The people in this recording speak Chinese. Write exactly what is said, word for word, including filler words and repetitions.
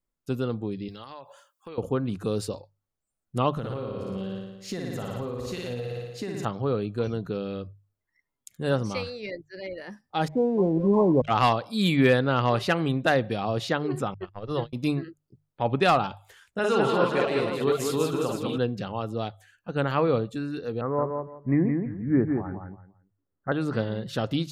这真的不一定。然后会有婚礼歌手，然后可能会有什么现场会有现、呃、现场会有一个那个那叫什么县议员之类的啊，县议员一定会有啦哈，议员啊哈，乡民代表、乡长啊，这种一定跑不掉啦。但是我说的表演，除了除了这种名人讲话之外，他可能还会有就是呃，比方说女子乐团，他就是可能小提琴。